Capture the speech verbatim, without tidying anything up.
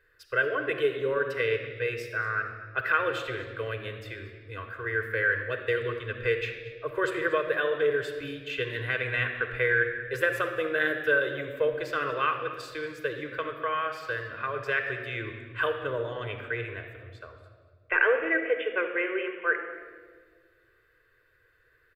But I wanted to get your take based on a college student going into, you know, career fair and what they're looking to pitch. Of course, we hear about the elevator speech and, and having that prepared. Is that something that uh, you focus on a lot with the students that you come across, and how exactly do you help them along in creating that for themselves? The elevator pitch is a really important